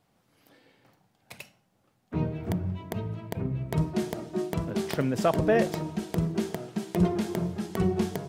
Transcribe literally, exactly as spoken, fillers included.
Let's trim this up a bit.